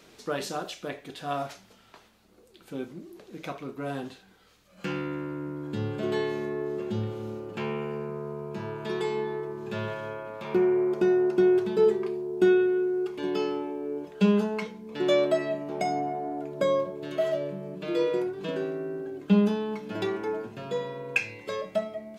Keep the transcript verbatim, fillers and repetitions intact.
Brace archback guitar for a couple of grand.